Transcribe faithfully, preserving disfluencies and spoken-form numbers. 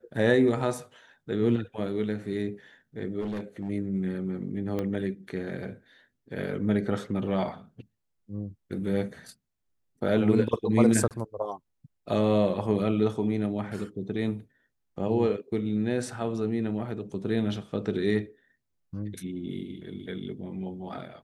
ايوه حصل. ده بيقول لك بيقول لك في ايه، بيقول لك مين، مين هو الملك، آه، آه، الملك رخن الراع. مم. خد بالك. فقال له ومين ده برضه الملك خومينة. سكن الرعاع؟ اه هو قال له ده خومينة موحد القطرين. مم. فهو كل الناس حافظة مينا موحد القطرين عشان خاطر ايه، مم. ال- ال- ال- م- م-